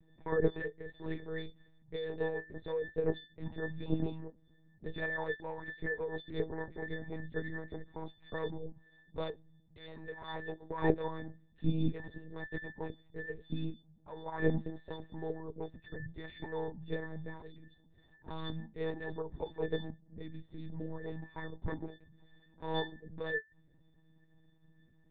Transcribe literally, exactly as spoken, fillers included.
Part of it is slavery, and uh, so instead of intervening, the Jedi are like, well, we're just here to oversee it, we're not going to get our hands dirty, we're not going to cause trouble. But, and as it relies on, he, and this is my second point, is that he aligns himself more with the traditional Jedi values. Um, and as we're hopefully going to maybe see more in High Republic. Um, but